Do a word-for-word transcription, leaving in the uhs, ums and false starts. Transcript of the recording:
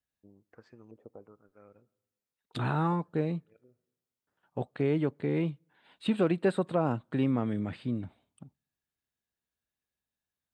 Mm, Está haciendo mucho calor acá ahora. Ah, Estamos en ok. invierno. Ok, ok. Sí, pues ahorita es otra clima, me imagino.